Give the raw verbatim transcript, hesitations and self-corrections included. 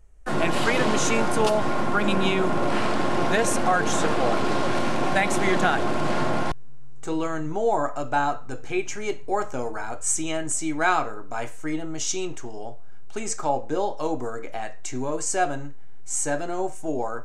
And Freedom Machine Tool bringing you this arch support. Thanks for your time. To learn more about the Patriot OrthoRoute C N C router by Freedom Machine Tool, please call Bill Oberg at two oh seven, seven oh four,